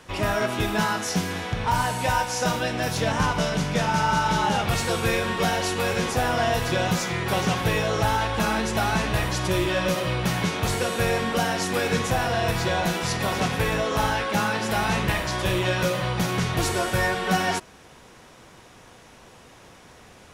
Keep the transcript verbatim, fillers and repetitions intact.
Care if you're not, I've got something that you haven't got. I must have been blessed with intelligence, cause I feel like Einstein next to you. Must have been blessed with intelligence, cause I feel like Einstein next to you. Must have been blessed